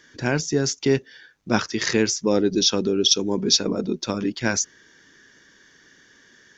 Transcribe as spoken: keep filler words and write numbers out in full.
ترسی است که وقتی خرس وارد چادر شما بشود و تاریک است